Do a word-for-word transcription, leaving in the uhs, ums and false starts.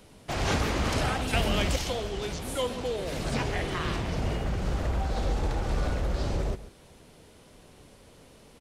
Allied soul is no more! Supper time!